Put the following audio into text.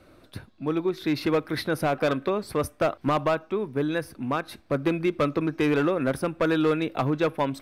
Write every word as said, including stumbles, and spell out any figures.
ములుగు శ్రీ శివకృష్ణ సహకారంతో స్వస్థ మా bar to wellness March పద్దెనిమిది పంతొమ్మిది తేదీలలో నర్సంపల్లిలోని అహుజా ఫార్మ్స్